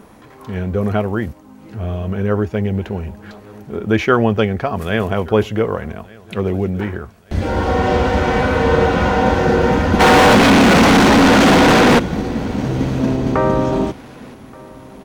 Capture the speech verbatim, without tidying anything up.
and don't know how to read, um, and everything in between. They share one thing in common: they don't have a place to go right now, or they wouldn't be here.